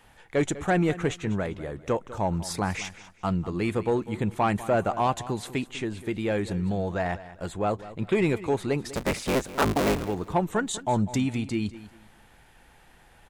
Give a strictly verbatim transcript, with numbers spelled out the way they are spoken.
Go to premier christian radio dot com slash unbelievable. You can find further articles, features, videos and more there as well, including, of course, links to this year's Unbelievable the Conference on D V D